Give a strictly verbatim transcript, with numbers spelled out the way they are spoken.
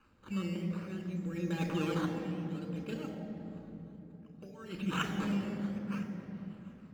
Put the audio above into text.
Come on, friend, you bring back your house. You gotta pick it up. Or if you